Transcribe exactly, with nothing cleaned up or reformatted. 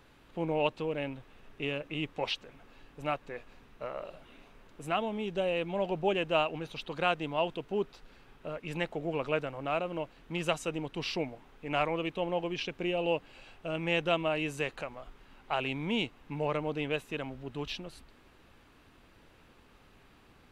puno otvoren i, i pošten. Znate, znamo mi da je mnogo bolje da umjesto što gradimo autoput, iz nekog ugla gledano naravno, mi zasadimo tu šumu. I naravno da bi to mnogo više prijalo medama i zekama. Ali mi moramo da investiramo u budućnost.